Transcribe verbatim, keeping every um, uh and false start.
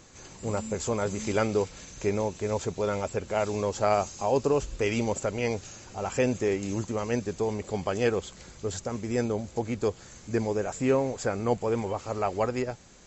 unas personas vigilando que no, que no se puedan acercar unos a, a otros. Pedimos también a la gente, y últimamente todos mis compañeros nos están pidiendo un poquito de moderación, o sea, no podemos bajar la guardia.